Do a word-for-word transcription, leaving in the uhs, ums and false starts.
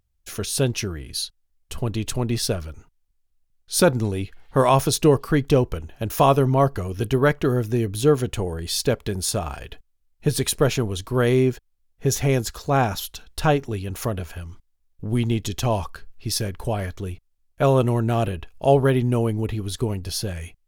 for centuries. twenty twenty-seven. Suddenly, her office door creaked open, and Father Marco, the director of the observatory, stepped inside. His expression was grave, his hands clasped tightly in front of him. "We need to talk," he said quietly. Eleanor nodded, already knowing what he was going to say.